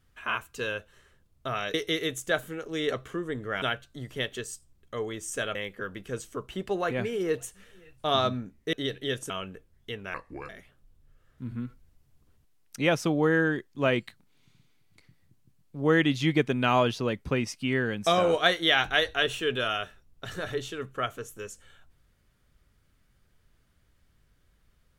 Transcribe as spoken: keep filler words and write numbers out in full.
have to, uh, it, it's definitely a proving ground. Not, you can't just always set up anchor, because for people like yeah. me, it's, um, it, it, it's found in that way. Mm-hmm. Yeah. So where, like, where did you get the knowledge to like place gear and stuff? Oh, I, yeah, I, I should, uh, I should have prefaced this.